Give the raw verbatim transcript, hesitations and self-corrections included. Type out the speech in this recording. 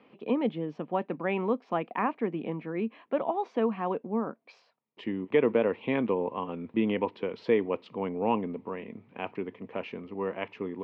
images of what the brain looks like after the injury, but also how it works. To get a better handle on being able to say what's going wrong in the brain after the concussions, we're actually